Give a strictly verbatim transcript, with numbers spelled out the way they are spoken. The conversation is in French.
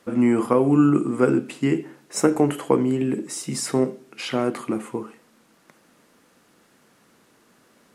Avenue Raoul Vadepied, cinquante-trois mille six cents Châtres-la-Forêt